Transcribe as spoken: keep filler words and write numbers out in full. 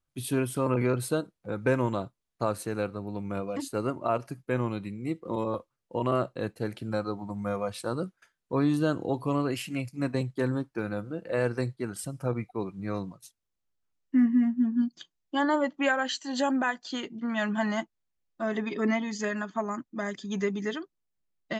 Bir süre sonra görsen e, ben ona tavsiyelerde bulunmaya başladım. Artık ben onu dinleyip o, ona e, telkinlerde bulunmaya başladım. O yüzden o konuda işin ehline denk gelmek de önemli. Eğer denk gelirsen tabii ki olur. Niye olmaz? Hı hı hı hı. Yani evet, bir araştıracağım, belki bilmiyorum, hani öyle bir öneri üzerine falan belki gidebilirim.